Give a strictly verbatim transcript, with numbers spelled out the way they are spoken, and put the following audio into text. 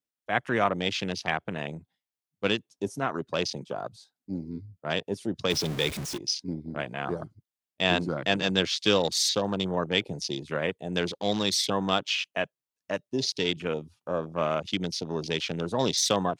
factory automation is happening, but it it's not replacing jobs, mm-hmm. right? It's replacing vacancies mm-hmm. right now. Yeah. And, exactly. and and there's still so many more vacancies, right? And there's only so much at at this stage of of uh, human civilization. There's only so much